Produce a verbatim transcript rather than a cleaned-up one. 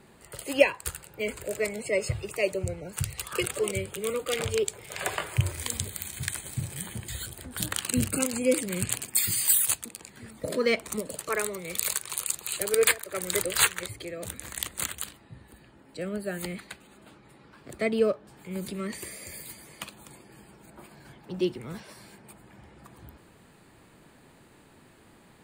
次は、ね、お金の支配者行きたいと思います。結構ね、今の感じ、いい感じですね。ここで、もうここからもうね、ダブルレアとかも出てほしいんですけど、じゃあまずはね、当たりを抜きます。見ていきます。